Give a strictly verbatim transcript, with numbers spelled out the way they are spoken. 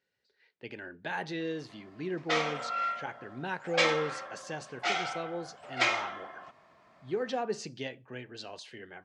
They can earn badges, view leaderboards, track their macros, assess their fitness levels, and a lot more. Your job is to get great results for your members.